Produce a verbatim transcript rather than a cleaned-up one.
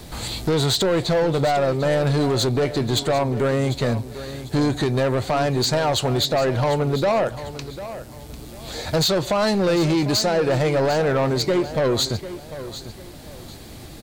There's a story told about a man who was addicted to strong drink and who could never find his house when he started home in the dark. And so finally he decided to hang a lantern on his gate post.